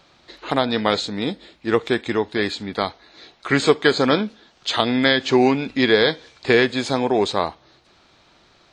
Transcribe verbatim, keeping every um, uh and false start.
하나님 말씀이 이렇게 기록되어 있습니다. 그리스도께서는 장래 좋은 일에 대지상으로 오사